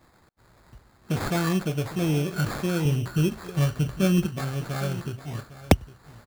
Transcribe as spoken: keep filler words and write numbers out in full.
The size of the whole Australian fleet are confirmed by Guy's report.